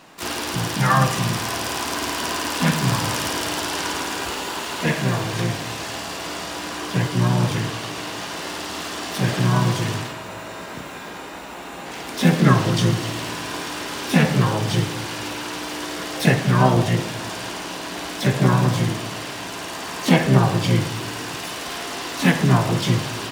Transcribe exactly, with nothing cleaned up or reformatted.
Technology, technology, technology, technology, technology, technology, technology, technology, technology, technology, technology.